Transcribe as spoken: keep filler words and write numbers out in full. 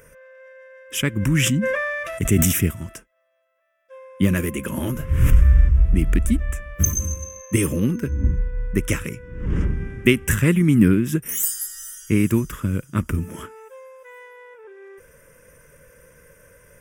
Chaque bougie était différente. Il y en avait des grandes, des petites, des rondes, des carrées, des très lumineuses et d'autres un peu moins.